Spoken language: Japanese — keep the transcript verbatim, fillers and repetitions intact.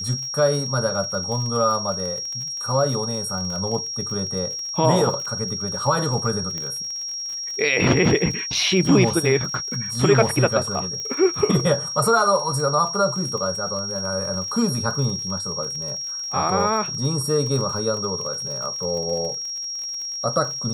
じゅっかいまで上がったゴンドラまで可愛いお姉さんが登ってくれて、はあ、霊をかけてくれてハワイ旅行プレゼントというやつね。えー、渋いですね。それが好きだったんですか。いや、まあ、それはあの、あのアップダウンクイズとかですね、あと、ね、あのクイズひゃくにん行きましたとかですね、あと人生ゲームハイアンドローとかですね、あと、アタックに